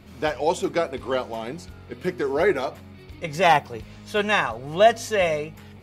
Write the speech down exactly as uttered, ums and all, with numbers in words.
that also got into grout lines. It picked it right up. Exactly. So now, let's say